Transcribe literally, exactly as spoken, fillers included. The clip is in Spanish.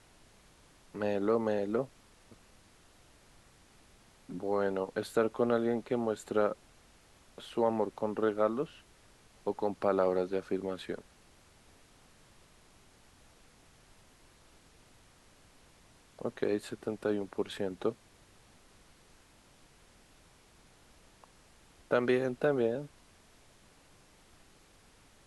Melo, melo. Bueno, estar con alguien que muestra su amor con regalos o con palabras de afirmación. Ok, setenta y uno por ciento. También, también.